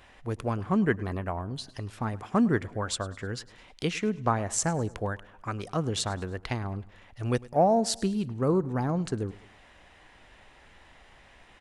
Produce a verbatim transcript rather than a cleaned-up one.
with one hundred men-at-arms and five hundred horse archers issued by a sallyport on the other side of the town, and with all speed rode round to the